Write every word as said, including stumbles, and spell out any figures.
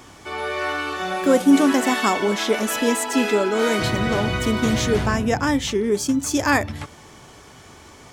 各位听众大家好，我是 S B S 记者罗润陈龙，今天是八月二十日星期二。